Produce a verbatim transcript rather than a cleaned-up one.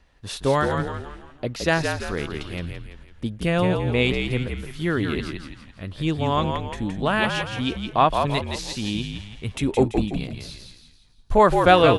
The storm exasperated him. The gale made him furious, and he longed to lash the obstinate sea into obedience. "Poor fellow,"